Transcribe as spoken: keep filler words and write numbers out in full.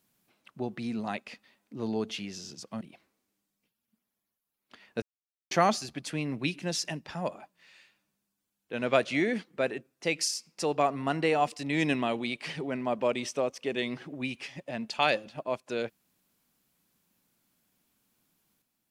will be like the Lord Jesus only. The contrast is between weakness and power. Don't know about you, but it takes till about Monday afternoon in my week when my body starts getting weak and tired after